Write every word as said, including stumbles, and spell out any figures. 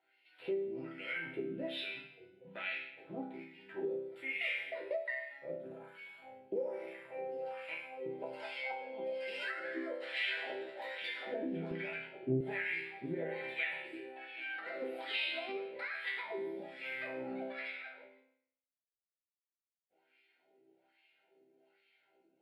who learn to listen by talking to a fish. Very, very well.